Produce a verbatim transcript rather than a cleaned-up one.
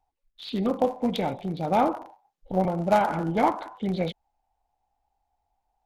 Si no pot pujar fins a dalt, romandrà al lloc fins a